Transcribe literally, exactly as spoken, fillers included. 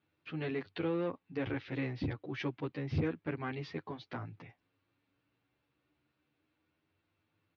Es un electrodo de referencia cuyo potencial permanece constante.